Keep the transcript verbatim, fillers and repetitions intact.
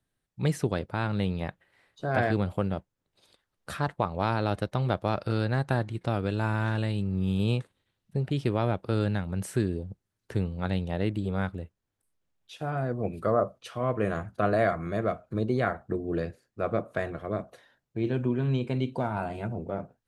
ไม่สวยบ้างอะไรเงี้ยใช่แต่คือเหมือนคนแบบคาดหวังว่าเราจะต้องแบบว่าเออหน้าตาดีตลอดเวลาอะไรอย่างนี้ซึ่งพี่คิดว่าแบบเออหนังมันสื่อถึงอะไรอย่างเงี้ยได้ดีมากเลยใช่ผมก็แบบชอบเลยนะตอนแรกอ่ะไม่แบบไม่ได้อยากดูเลยแล้วแบบแฟนเขาแบบเฮ้ยเราดูเรื่องนี้กันดีกว่าอะไรเงี้ยผมก็